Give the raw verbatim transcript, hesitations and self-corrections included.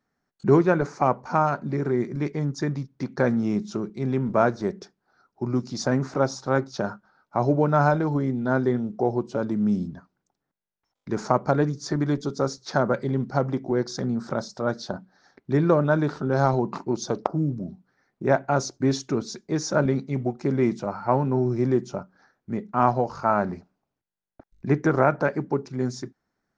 Le hoja lefapha le re le entse ditekanyetso e leng budget ho lokisa infrastructure, ha ho bonahale ho ena le nko ho tswa lemina. Lefapha la Ditshebeletso tsa Setjhaba e leng Public Works and Infrastructure le lona le hloleha ho tlosa qubu ya asbestos e sa leng e bokeletswa ha ho ne ho heletswa meaho kgale. Le terata e potileng